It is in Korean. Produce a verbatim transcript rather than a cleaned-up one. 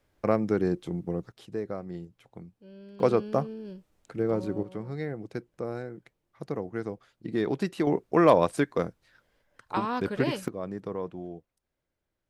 사람들의 좀 뭐랄까 기대감이 조금 꺼졌다. 음, 그래가지고 좀 어, 흥행을 못했다 이렇게 하더라고. 그래서 이게 오티티 올라왔을 거야. 꼭 아, 그래? 넷플릭스가 아니더라도